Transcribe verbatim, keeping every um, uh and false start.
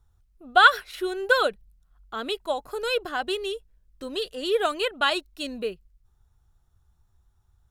বাহ, সুন্দর! আমি কখনোই ভাবিনি তুমি এই রঙের বাইক কিনবে।